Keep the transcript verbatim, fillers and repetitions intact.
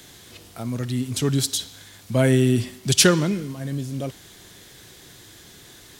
I'm already introduced by the chairman. My name is Ndal.